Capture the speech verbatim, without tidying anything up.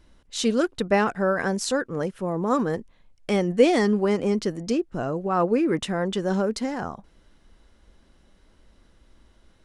She looked about her uncertainly for a moment and then went into the depot while we returned to the hotel.